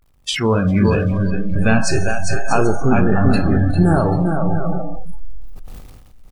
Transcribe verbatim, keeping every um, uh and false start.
Destroy music. That's it. That's it. I will prove it unto you. No, no, no.